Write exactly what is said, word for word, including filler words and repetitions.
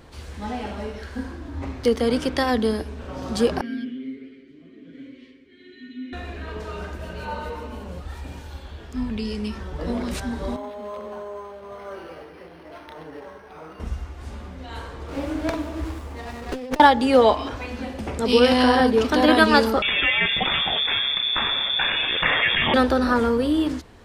Mana ya boy? Dari tadi kita ada J R. Oh di ini. Oh mas mau. Radio. Nggak boleh iya, kan radio. Kan tadi udah ngeliat kok. Nonton Halloween.